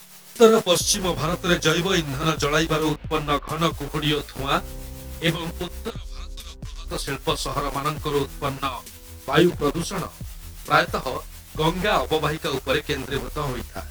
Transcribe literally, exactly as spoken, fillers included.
उत्तर पश्चिम भारत में जैव इंधन जलाइबार उत्पन्न घन कुहुड़ी धुआं एवं उत्तर भारत बृहत शिल्प सहर मानकर उत्पन्न वायु प्रदूषण प्रायतः गंगा अववाहिका उपरे केन्द्रीभूत होता है।